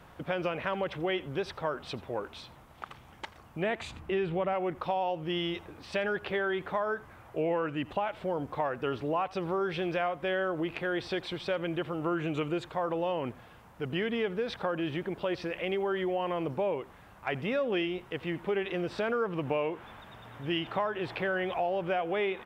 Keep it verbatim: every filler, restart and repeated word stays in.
Depends on how much weight this cart supports. Next is what I would call the center carry cart or the platform cart. There's lots of versions out there. We carry six or seven different versions of this cart alone. The beauty of this cart is you can place it anywhere you want on the boat. Ideally, if you put it in the center of the boat, the cart is carrying all of that weight